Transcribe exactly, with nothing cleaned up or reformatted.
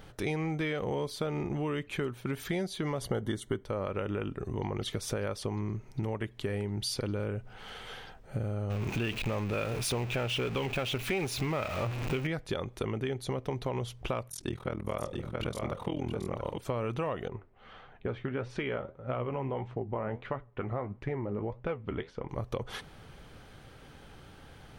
in det, och sen vore det kul för det finns ju massor med distributörer eller vad man nu ska säga som Nordic Games eller eh, liknande som kanske, de kanske finns med, det vet jag inte, men det är ju inte som att de tar någon plats i själva, i själva presentationen och föredragen. Jag skulle vilja se, även om de får bara en kvart, en halvtimme eller whatever liksom, att de